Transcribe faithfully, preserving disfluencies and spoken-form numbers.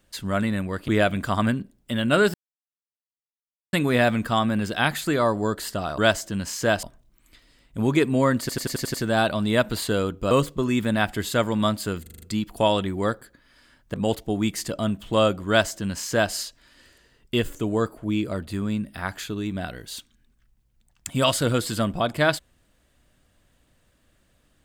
running and working we have in common. And another thing we have in common is actually our work style, rest and assess. And we'll get more into to that on the episode, but both believe in, after several months of deep quality work, that multiple weeks to unplug, rest, and assess if the work we are doing actually matters. He also hosts his own podcast,